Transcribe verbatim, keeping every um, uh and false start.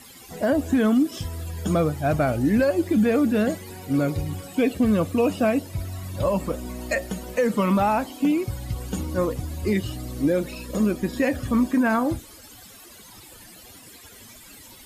en films. Maar we hebben leuke beelden, met steeds van je vlogsite over e informatie. Nou is niks anders te zeggen van mijn kanaal.